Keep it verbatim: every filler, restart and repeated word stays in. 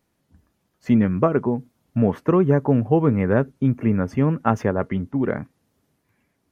Sin embargo, mostró ya con joven edad inclinación hacia la pintura.